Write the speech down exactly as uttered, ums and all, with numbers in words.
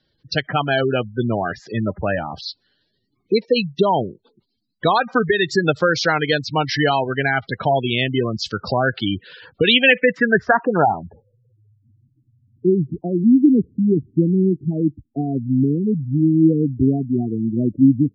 to come out of the North in the playoffs. If they don't, God forbid it's in the first round against Montreal, we're going to have to call the ambulance for Clarkey. But even if it's in the second round, is, are we going to see a similar type of managerial bloodletting like we just